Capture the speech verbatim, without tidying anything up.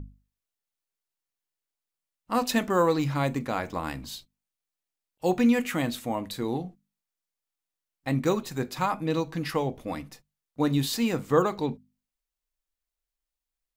I'll temporarily hide the guidelines. Open your Transform tool and go to the top middle control point. When you see a vertical